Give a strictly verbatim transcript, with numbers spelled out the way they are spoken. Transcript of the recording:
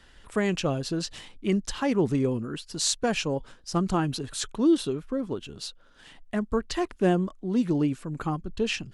Franchises entitle the owners to special, sometimes exclusive privileges, and protect them legally from competition.